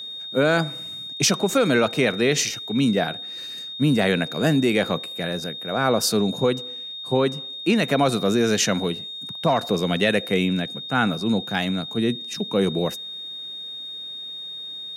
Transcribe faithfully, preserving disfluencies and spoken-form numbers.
Ö, és akkor fölmerül a kérdés, és akkor mindjárt, mindjárt jönnek a vendégek, akikkel ezekre válaszolunk, hogy, hogy én nekem az volt az érzésem, hogy tartozom a gyerekeimnek, meg pláne az unokáimnak, hogy egy sokkal jobb ország.